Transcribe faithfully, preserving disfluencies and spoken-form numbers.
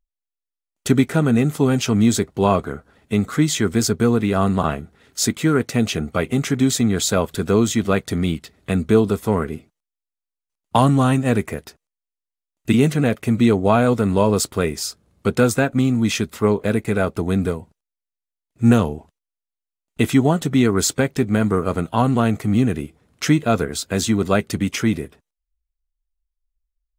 To become an influential music blogger, increase your visibility online, secure attention by introducing yourself to those you'd like to meet, and build authority. Online etiquette. The internet can be a wild and lawless place, but does that mean we should throw etiquette out the window? No. If you want to be a respected member of an online community, treat others as you would like to be treated.